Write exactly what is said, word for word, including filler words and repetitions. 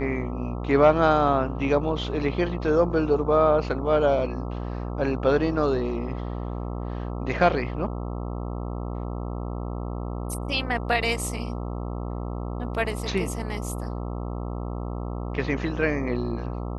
en que van a, digamos, el ejército de Dumbledore va a salvar al, al padrino de, de Harry, ¿no? Sí, me parece. Me parece que Sí, es en esta. que se infiltran en el,